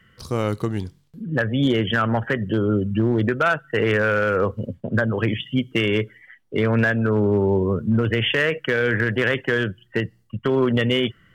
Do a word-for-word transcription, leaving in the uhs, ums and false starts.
euh, commune. La vie est généralement faite de, de haut et de bas. C'est, euh, on a nos réussites et, et on a nos, nos échecs. Je dirais que c'est plutôt une année